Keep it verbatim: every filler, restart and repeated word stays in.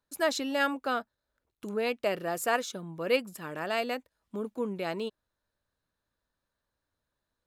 नाशिल्लें आमकां तुवें टॅर्रासार शंबरेक झाडां लायल्यांत म्हूण कुंड्यांनी.